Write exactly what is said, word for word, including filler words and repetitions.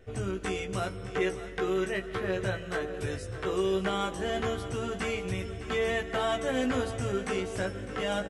സ്തുതി മധ്യത്തു രക്ഷ തന്ന ക്രിസ്തുനാഥനു സ്തുതി, നിത്യതാതനു സ്തുതി, സത്യ